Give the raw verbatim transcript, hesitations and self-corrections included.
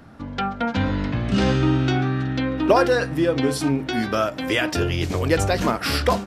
Leute, wir müssen über Werte reden. Und jetzt gleich mal Stopp.